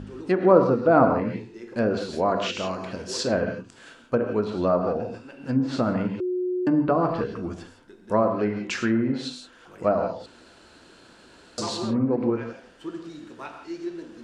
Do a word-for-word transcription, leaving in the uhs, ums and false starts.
It was a valley, as Watchdog has said, but it was level and sunny and dotted with broadleaf trees, well, mingled with